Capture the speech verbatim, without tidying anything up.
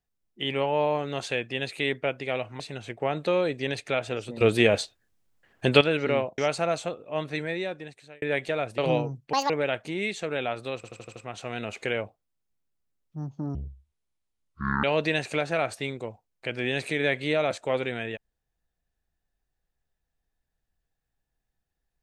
y luego, no sé, tienes que ir practicar los más y no sé cuánto y tienes clase los Sí, otros días. Entonces, sí. bro, si vas a las o- once y media, tienes que salir de aquí a las diez. Luego, Mm, puedes volver aquí sobre las dos, más o menos, creo. ujú. Luego tienes clase a las cinco, que te tienes que ir de aquí a las cuatro y media.